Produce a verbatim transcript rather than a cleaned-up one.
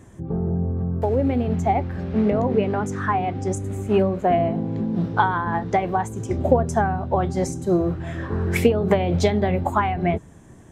For women in tech, no, we are not hired just to fill the uh, diversity quota or just to fill the gender requirement.